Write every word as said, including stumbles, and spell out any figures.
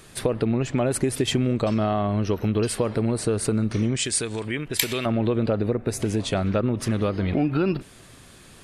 foarte mult și mai ales că este și munca mea în joc. Îmi doresc foarte mult să, să ne întâlnim și să vorbim despre Doina Moldovei într-adevăr peste zece ani, dar nu ține doar de mine. Un gând